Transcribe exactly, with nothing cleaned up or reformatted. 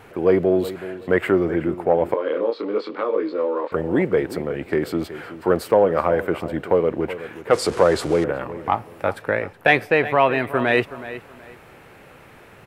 labels, make sure that they do qualify. And also municipalities now are offering rebates in many cases for installing a high-efficiency toilet, which cuts the price way down. Wow, that's great. Thanks, Dave, for all the information.